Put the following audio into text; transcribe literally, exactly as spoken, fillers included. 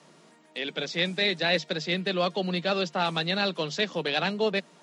El presidente, ya es presidente, lo ha comunicado esta mañana al Consejo. Begarango de